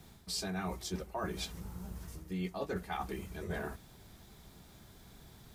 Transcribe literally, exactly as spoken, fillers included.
sent out to the parties. The other copy in there